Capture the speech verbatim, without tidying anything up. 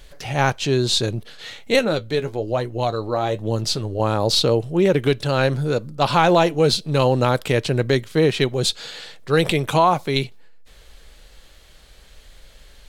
hatches and, and a bit of a whitewater ride once in a while. So we had a good time. The, the highlight was, no, not catching a big fish. It was drinking coffee